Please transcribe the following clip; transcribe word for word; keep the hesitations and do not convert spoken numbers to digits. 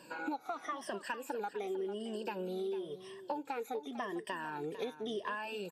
หัวข้อข่าวสำคัญสำหรับแรงมื้อนี้นี้ดังนี้องค์การสันติบาลกลาง เอส ดี ไอ